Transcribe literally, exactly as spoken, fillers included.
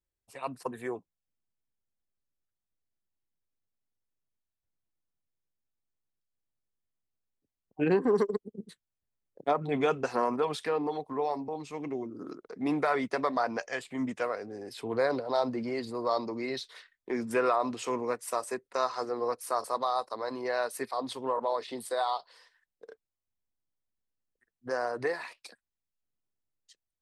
في حد فاضي فيهم؟ يا ابني بجد احنا عندنا مشكله ان هم كلهم عندهم شغل، ومين بقى بيتابع مع النقاش؟ مين بيتابع شغلانه؟ انا عندي جيش، ده عنده جيش، زل عنده شغل لغايه الساعه ستة، حازم لغايه الساعه سبعة تمانية، سيف عنده شغل اربعة وعشرين ساعه. ده ضحك.